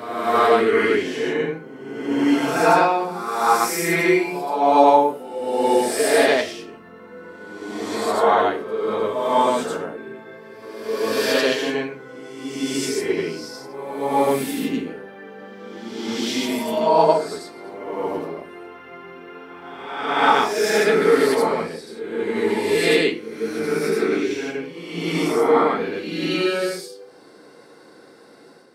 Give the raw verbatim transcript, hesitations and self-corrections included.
Hydration without passing of possession. Quite the contrary. Possession is based on fear, which is the opposite of love. After the respondent to communicate with the solution, he found that he is